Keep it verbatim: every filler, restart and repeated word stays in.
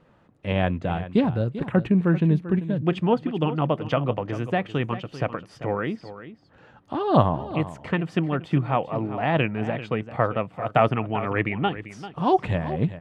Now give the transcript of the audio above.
And, uh, and yeah, the, the yeah, cartoon the version cartoon is pretty good. Which most people don't know about the Jungle Book is it's actually a bunch of separate stories. Oh. It's kind of similar to how Aladdin is actually part of A Thousand and One Arabian Nights. Okay.